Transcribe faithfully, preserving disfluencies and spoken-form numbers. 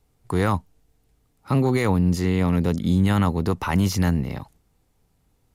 고요. 한국에 온 지 어느덧 이 년하고도 반이 지났네요.